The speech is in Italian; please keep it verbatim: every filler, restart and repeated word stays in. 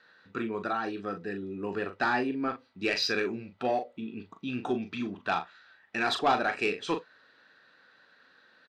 primo drive dell'overtime di essere un po' in- incompiuta. È una squadra che sotto